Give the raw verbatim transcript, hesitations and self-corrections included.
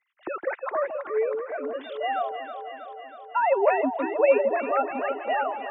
I went to sleep and lost myself.